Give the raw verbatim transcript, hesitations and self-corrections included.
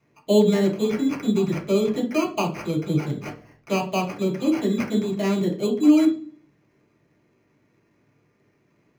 Old medications can be disposed at drop-box locations. Drop-box locations can be found at opioid